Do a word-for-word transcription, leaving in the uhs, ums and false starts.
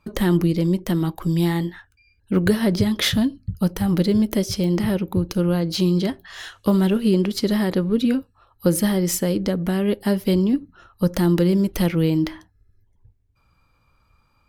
otambwire mita makumi ana. Ruga aha junction otambure mita kyenda aha ruguuto rwa Jinja omare ohindukire ahari buryo oza ahari Saida Barre Avenue otambure mita rwenda.